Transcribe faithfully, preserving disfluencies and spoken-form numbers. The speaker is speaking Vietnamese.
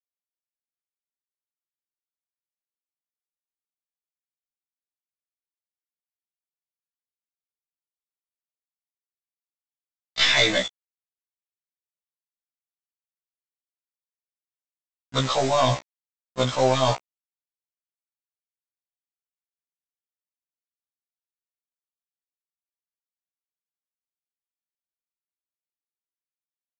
Hay vậy. Bên khô không? Bên khô không?